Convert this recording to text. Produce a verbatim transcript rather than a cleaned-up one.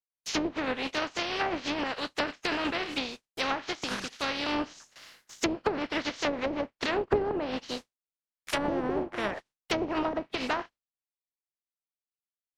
Sim, juro. Então você imagina o tanto que eu não bebi. Eu acho assim que foi uns cinco litros de cerveja tranquilamente. Caraca. Teve uma hora que bateu.